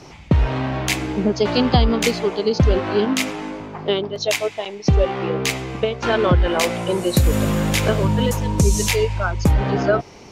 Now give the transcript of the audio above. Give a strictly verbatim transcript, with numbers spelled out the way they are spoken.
The check-in time of this hotel is twelve p m and the checkout time is twelve p m Pets are not allowed in this hotel. The hotel accepts major credit cards and reserves